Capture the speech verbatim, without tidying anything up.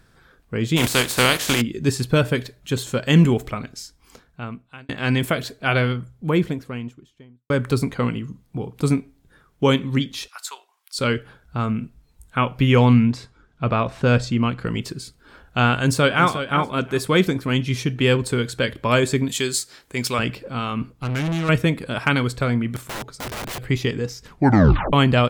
regime. So, so actually, this is perfect just for M-dwarf planets. Um, and, and in fact, at a wavelength range which James Webb doesn't currently, well, doesn't, won't reach at all. So um, out beyond about thirty micrometers. Uh, and so out, and so out at this wavelength range, you should be able to expect biosignatures, things like um, ammonia, I think. Uh, Hannah was telling me before, because I appreciate this. Find out